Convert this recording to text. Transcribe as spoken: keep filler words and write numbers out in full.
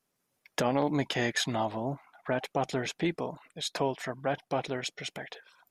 Donald McCaig's novel "Rhett Butler's People" is told from Rhett Butler's perspective.